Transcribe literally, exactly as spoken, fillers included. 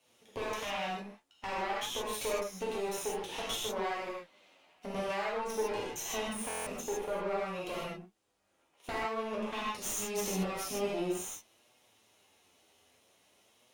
But um, I watched those short videos so it touched the water, and the laterals would take ten seconds before rowing again, following the practice used in most navies.